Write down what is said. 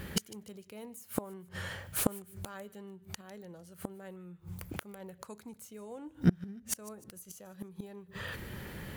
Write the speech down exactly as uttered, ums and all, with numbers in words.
die Intelligenz von, von beiden Teilen, also von, meinem, von meiner Kognition, mhm. so, das ist ja auch im Hirn